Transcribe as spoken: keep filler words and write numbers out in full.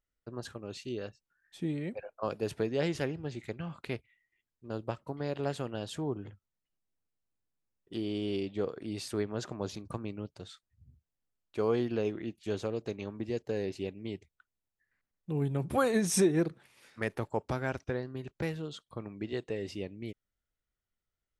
las más conocidas. Sí. Pero no, después de ahí salimos y que no, que nos va a comer la zona azul. Y yo, y estuvimos como cinco minutos. Yo y, le, y yo solo tenía un billete de cien mil. Uy, no puede ser. Me tocó pagar tres mil pesos con un billete de cien mil.